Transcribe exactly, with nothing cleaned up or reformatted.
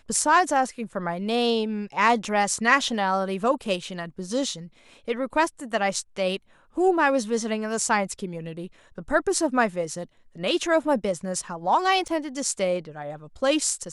Besides asking for my name, address, nationality, vocation, and position, it requested that I state whom I was visiting in the science community, the purpose of my visit, the nature of my business, how long I intended to stay, did I have a place to